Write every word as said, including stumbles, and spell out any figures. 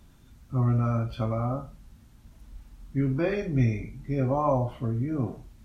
Arunachala, you bade me give all for you.